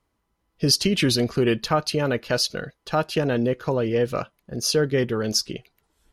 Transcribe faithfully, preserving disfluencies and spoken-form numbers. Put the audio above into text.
His teachers included Tatiana Kestner, Tatiana Nikolayeva, and Sergei Durinsky.